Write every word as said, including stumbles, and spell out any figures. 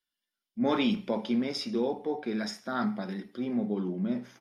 Morì pochi mesi dopo che la stampa del primo volume fu